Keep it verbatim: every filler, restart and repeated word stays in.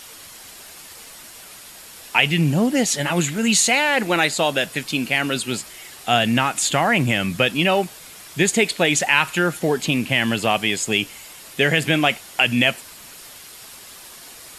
I didn't know this, and I was really sad when I saw that fifteen Cameras was uh, not starring him. But, you know, this takes place after fourteen Cameras, obviously. There has been, like, a Netflix...